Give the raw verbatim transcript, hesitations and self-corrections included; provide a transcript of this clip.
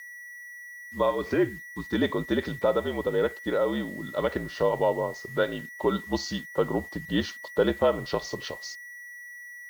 ما قلت لك قلت لك قلت لك البتاع ده فيه متغيرات كتير قوي، والاماكن مش شبه بعضها صدقني. كل بصي تجربه الجيش مختلفه من شخص لشخص.